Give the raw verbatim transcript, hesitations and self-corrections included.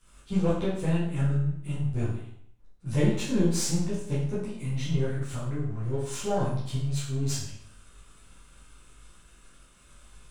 He looked at Van Emmon and Billy. They too seemed to think that the engineer had found a real flaw in Kinney's reasoning.